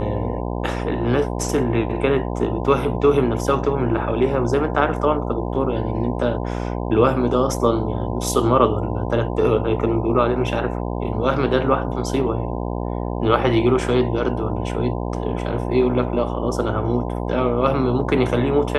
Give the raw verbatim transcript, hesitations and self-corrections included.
آه، الناس اللي كانت بتوهم توهم نفسها وتوهم اللي حواليها. وزي ما انت عارف طبعا كدكتور يعني ان انت الوهم ده اصلا يعني نص المرض ولا تلات، كانوا بيقولوا عليه مش عارف، الوهم ده لوحده مصيبة يعني. ان الواحد يجيله شوية برد ولا شوية مش عارف ايه يقول لك لا خلاص انا هموت وبتاع، الوهم ممكن يخليه يموت.